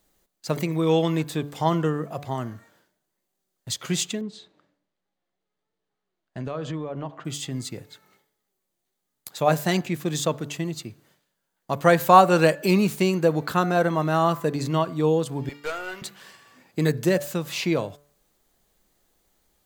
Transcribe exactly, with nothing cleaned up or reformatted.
Something we all need to ponder upon as Christians and those who are not Christians yet. So I thank you for this opportunity. I pray, Father, that anything that will come out of my mouth that is not yours will be burned in a depth of Sheol.